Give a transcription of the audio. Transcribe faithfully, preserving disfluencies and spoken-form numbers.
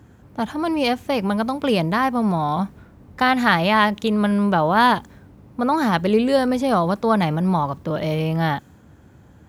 แต่ถ้ามันมีเอฟเฟกต์มันก็ต้องเปลี่ยนได้ป่ะหมอการหายากินมันแบบว่ามันต้องหาไปเรื่อยๆไม่ใช่หรอว่าตัวไหนมันเหมาะกับตัวเองอะ